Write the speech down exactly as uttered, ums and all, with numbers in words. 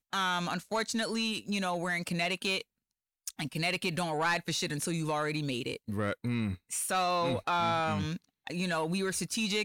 Um, unfortunately, you know, we're in Connecticut, and Connecticut don't ride for shit until you've already made it. Right. Mm. So, mm, um, mm, you know, we were strategic